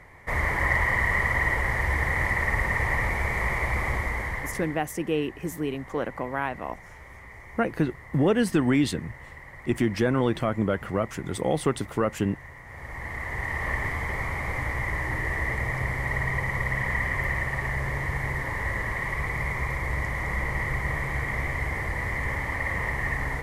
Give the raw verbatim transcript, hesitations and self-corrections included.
To investigate his leading political rival. Right, because what is the reason, if you're generally talking about corruption? There's all sorts of corruption.